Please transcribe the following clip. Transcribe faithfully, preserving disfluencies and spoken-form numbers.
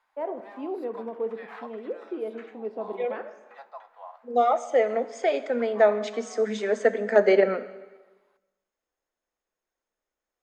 Era um filme, alguma coisa que tinha isso e a gente começou a brincar? Nossa, eu não sei também de onde que surgiu essa brincadeira.